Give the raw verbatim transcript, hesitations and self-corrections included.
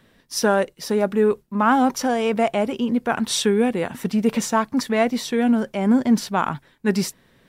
Så, så jeg blev meget optaget af, hvad er det egentlig børn søger der? Fordi det kan sagtens være, at de søger noget andet end svar, når de